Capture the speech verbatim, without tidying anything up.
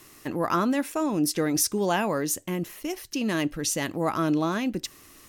were on their phones during school hours, and fifty-nine percent were online between